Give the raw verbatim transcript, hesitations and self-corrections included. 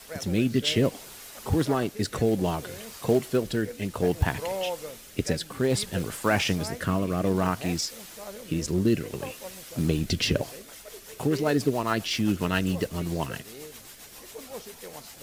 It's made to chill. Coors Light is cold lagered, cold filtered, and cold packaged. It's as crisp and refreshing as the Colorado Rockies. It is literally made to chill. Coors Light is the one I choose when I need to unwind.